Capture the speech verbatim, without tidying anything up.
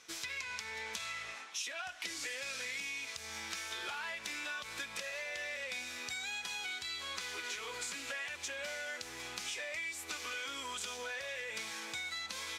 Chuck and Billy lighten up the day with jokes and banter, chase the blues away.